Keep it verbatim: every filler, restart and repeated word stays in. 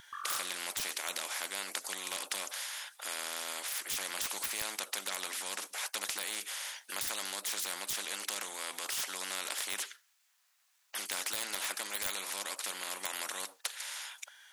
تخلي الماتش يتعاد او حاجة، انت كل لقطة آه شيء مشكوك فيها انت بترجع للفار. حتى بتلاقي مثلا ماتش زي ماتش الانتر وبرشلونة الاخير، انت هتلاقي ان الحكم رجع للفار اكتر من اربع مرات